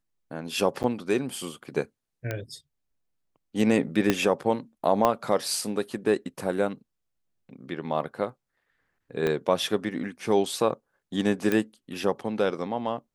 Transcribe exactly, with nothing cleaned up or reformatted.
Yani Japondu değil mi Suzuki'de? Evet. Yine biri Japon ama karşısındaki de İtalyan bir marka. Ee, başka bir ülke olsa yine direkt Japon derdim ama